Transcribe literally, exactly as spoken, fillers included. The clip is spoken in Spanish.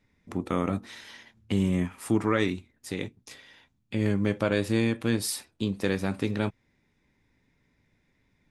computadora. Eh, Full Ready, sí. Eh, me parece pues interesante en gran